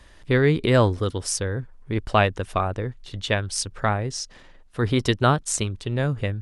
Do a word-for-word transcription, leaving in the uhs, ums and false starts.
"Very ill, little sir," replied the father, to Jem's surprise, for he did not seem to know him.